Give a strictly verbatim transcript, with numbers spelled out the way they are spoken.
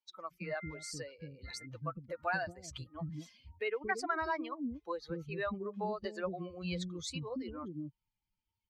conocida pues eh, las temporadas de esquí, ¿no? Pero una semana al año pues recibe a un grupo desde luego muy exclusivo de unos